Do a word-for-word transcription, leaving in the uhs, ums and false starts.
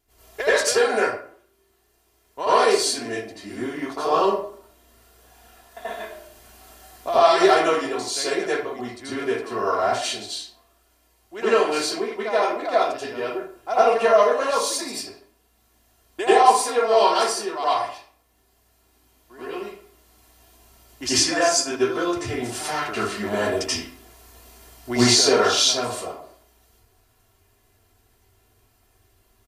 Ask him then. I ain't submitting to you, you clown. Uh, yeah, I know you don't say that, but we do that through our actions. We don't listen. We, we, got, we got it together. I don't care how everybody else sees it. They all see it wrong. I see it right. Really? You see, that's the debilitating factor of humanity. We set ourselves up.